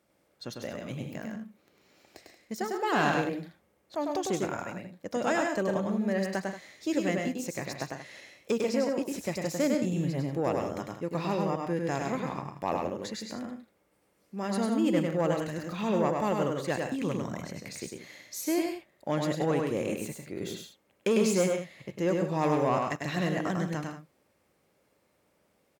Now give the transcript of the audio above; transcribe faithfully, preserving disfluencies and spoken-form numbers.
susta ei ole mihinkään. Ja se on väärin. Se on tosi väärin. Ja toi ajattelu on mun mielestä hirveän itsekästä. Eikä se ole itsekästä sen ihmisen puolelta, joka haluaa pyytää rahaa palveluksistaan. Vaan se on niiden puolesta, jotka haluaa palveluksia ilmaiseksi. Se on se oikea itsekkyys. Ei se, että joku haluaa, että hänelle annetaan